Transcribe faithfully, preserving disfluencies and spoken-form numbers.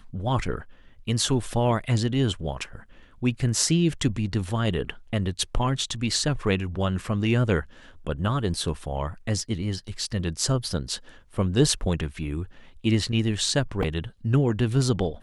Water, insofar as it is water, we conceive to be divided, and its parts to be separated one from the other, but not insofar as it is extended substance. From this point of view, it is neither separated nor divisible.